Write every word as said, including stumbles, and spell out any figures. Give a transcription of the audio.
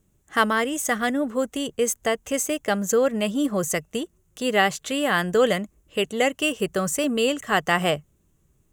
हमारी सहानुभूति इस तथ्य से कमज़ोर नहीं हो सकती कि राष्ट्रीय आंदोलन हिटलर के हितों से मेल खाता है।